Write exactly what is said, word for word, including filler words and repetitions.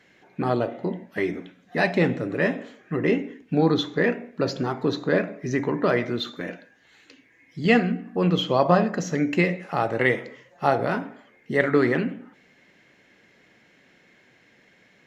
ನಾಲ್ಕು ಐದು. ಯಾಕೆ ಅಂತಂದರೆ ನೋಡಿ, ಮೂರು ಸ್ಕ್ವೇರ್ ಪ್ಲಸ್ ನಾಲ್ಕು ಸ್ಕ್ವೇರ್ ಇಸ್ ಈಕ್ವಲ್ ಟು ಐದು ಸ್ಕ್ವೇರ್. ಎನ್ ಒಂದು ಸ್ವಾಭಾವಿಕ ಸಂಖ್ಯೆ ಆದರೆ ಆಗ ಎರಡು ಎನ್